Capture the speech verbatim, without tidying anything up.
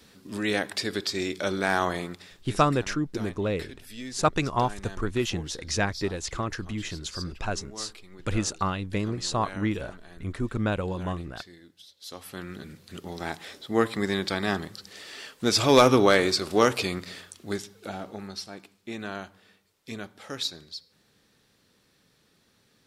reactivity allowing... He found the troop in the glade, supping off the provisions exacted as contributions from the peasants, but his eye vainly sought Rita and Cucumetto among them. Soften and, and all that. So working within a dynamics. There's whole other ways of working with uh, almost like inner, inner persons.